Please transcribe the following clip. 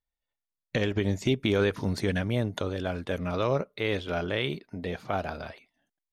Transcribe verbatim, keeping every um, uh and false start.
El principio de funcionamiento del alternador es la ley de Faraday.